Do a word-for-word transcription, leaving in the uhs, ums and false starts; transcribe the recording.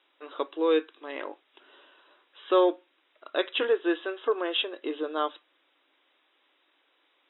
and haploid male. So actually this information is enough